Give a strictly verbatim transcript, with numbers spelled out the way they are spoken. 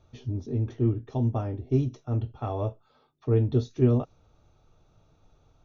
applications include combined heat and power for industrial